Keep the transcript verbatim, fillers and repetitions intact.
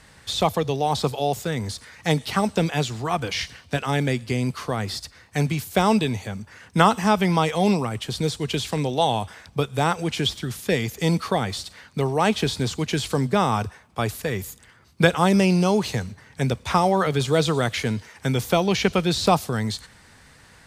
suffer the loss of all things, and count them as rubbish, that I may gain Christ, and be found in him, not having my own righteousness, which is from the law, but that which is through faith in Christ, the righteousness which is from God by faith, that I may know him, and the power of his resurrection, and the fellowship of his sufferings,